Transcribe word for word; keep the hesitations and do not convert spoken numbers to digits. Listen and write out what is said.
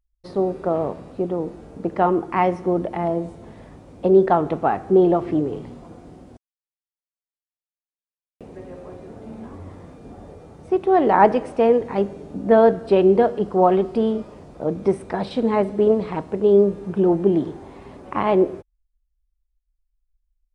So, uh, you know, become as good as any counterpart, male or female. See, to a large extent, I, the gender equality uh, discussion has been happening globally, and